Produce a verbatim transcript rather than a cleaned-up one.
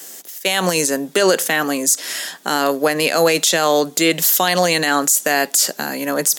families and billet families uh, when the O H L did finally announce that, uh, you know, it's